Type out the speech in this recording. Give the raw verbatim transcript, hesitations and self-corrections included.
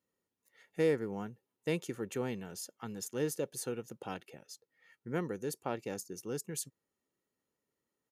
Hey everyone, thank you for joining us on this latest episode of the podcast. Remember, this podcast is listener supported.